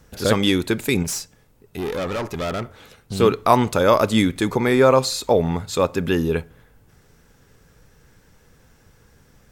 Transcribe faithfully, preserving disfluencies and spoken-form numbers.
Eftersom YouTube finns i, överallt i världen. Mm. Så antar jag att YouTube kommer att göras om så att det blir